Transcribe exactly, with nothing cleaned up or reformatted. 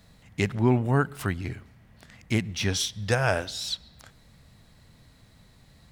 It will work for you. It just does.